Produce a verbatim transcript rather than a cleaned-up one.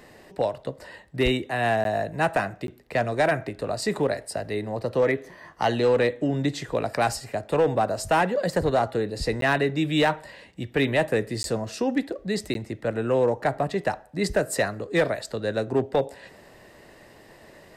supporto dei eh, natanti che hanno garantito la sicurezza dei nuotatori. Alle ore undici, con la classica tromba da stadio, è stato dato il segnale di via. I primi atleti si sono subito distinti per le loro capacità, distanziando il resto del gruppo.